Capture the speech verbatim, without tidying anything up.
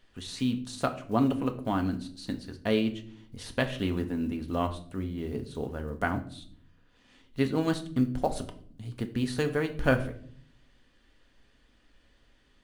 received such wonderful acquirements since his age, especially within these last three years or thereabouts. It is almost impossible he could be so very perfect.